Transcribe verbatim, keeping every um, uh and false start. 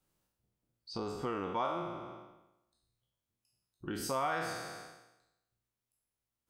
So let's put in a button, resize,